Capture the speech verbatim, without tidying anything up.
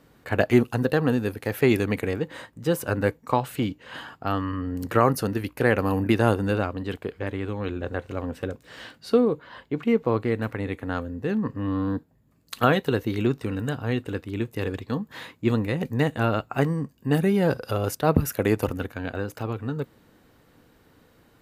கடை அந்த டைமில் வந்து இந்த கெஃபே எதுவுமே கிடையாது. ஜஸ்ட் அந்த காஃபி கிரவுண்ட்ஸ் வந்து விற்கிற இடமா உண்டி தான் அது வந்து அமைஞ்சிருக்கு. வேறு எதுவும் இல்லை அந்த இடத்துல அவங்க சேலம். ஸோ இப்படியே போக என்ன பண்ணியிருக்குன்னா வந்து ஆயிரத்தி தொள்ளாயிரத்தி எழுபத்தி ஒன்றுலேருந்து ஆயிரத்தி தொள்ளாயிரத்தி எழுபத்தி ஆறு வரைக்கும் இவங்க நெ அந் நிறைய ஸ்டார்பக்ஸ் கடையை திறந்துருக்காங்க. அதாவது ஸ்டார்பக்ஸ்னால் இந்த